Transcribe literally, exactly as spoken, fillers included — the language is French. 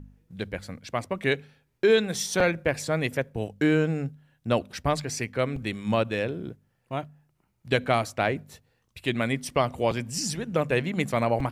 de personnes. Je pense pas qu'une seule personne est faite pour une autre. Je pense que c'est comme des modèles ouais. de casse-tête, puis qu'une manière, tu peux en croiser dix-huit dans ta vie, mais tu vas en avoir